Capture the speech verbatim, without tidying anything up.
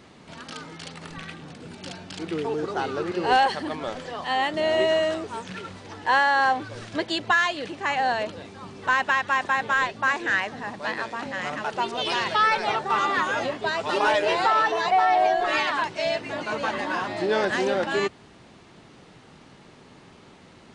พี่ดูมือสั่นแล้วพี่ดูครับก็มาอ่าหนึ่งเอ่อเมื่อกี้ป้ายอยู่ที่ใครเอ่ยป้ายป้ายป้ายป้ายป้ายป้ายหายค่ะป้ายเอาป้ายหายเอาต้องป้ายป้ายเลยค่ะยืมป้ายป้ายป้ายป้ายป้ายเลยค่ะเอฟจริงเหรอจริงเหรอ